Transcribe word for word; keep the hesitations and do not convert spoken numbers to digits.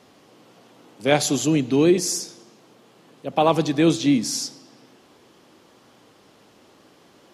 versos um e dois, e a palavra de Deus diz: